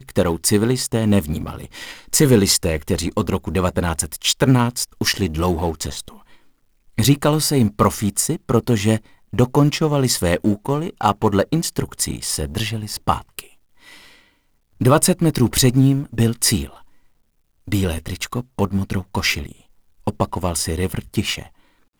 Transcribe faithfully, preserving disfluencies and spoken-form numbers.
kterou civilisté nevnímali. Civilisté, kteří od roku devatenáct set čtrnáct ušli dlouhou cestu. Říkalo se jim profíci, protože dokončovali své úkoly a podle instrukcí se drželi zpátky. dvacet metrů před ním byl cíl. Bílé tričko pod modrou košilí. Opakoval si River tiše.